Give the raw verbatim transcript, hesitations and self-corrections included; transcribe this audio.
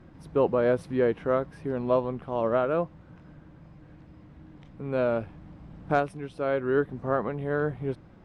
It's built by S V I Trucks here in Loveland, Colorado. In the passenger side rear compartment here, here's